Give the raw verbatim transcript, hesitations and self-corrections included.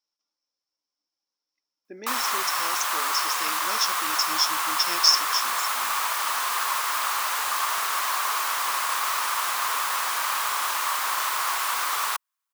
The Ministry Task Force received much of the attention from church sections.